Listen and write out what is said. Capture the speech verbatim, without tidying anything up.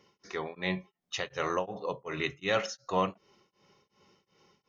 que unen Châtellerault o Poitiers con